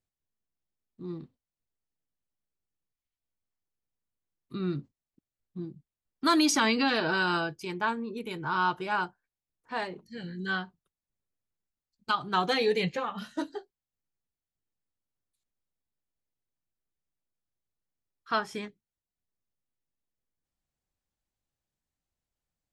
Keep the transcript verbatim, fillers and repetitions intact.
嗯嗯嗯。那你想一个呃简单一点的啊，不要太太难的，脑脑袋有点胀。好，行。